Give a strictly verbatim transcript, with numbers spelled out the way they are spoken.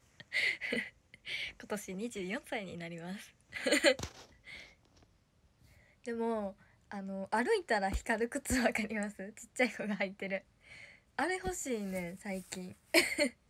今年にじゅうよんさいになりますでもあの歩いたら光る靴わかります？ちっちゃい子が履いてるあれ欲しいねん最近